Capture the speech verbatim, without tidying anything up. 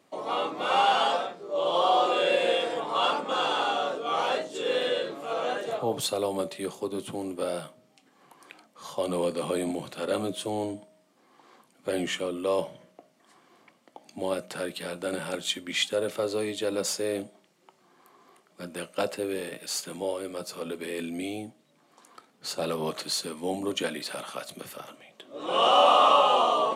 خب سلامتی خودتون و خانواده های محترمتون و انشالله معطر کردن هرچی بیشتر فضای جلسه و دقت به استماع مطالب علمی. صلوات سوم رو جلی‌تر ختم بفرمایید.